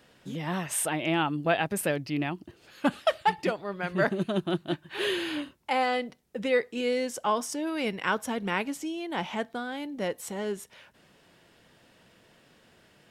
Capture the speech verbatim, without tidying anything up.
Yes, I am. What episode do you know? I don't remember. And there is also in Outside Magazine a headline that says,